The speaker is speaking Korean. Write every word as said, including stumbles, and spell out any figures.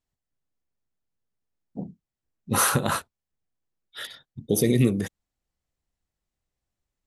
고생했는데.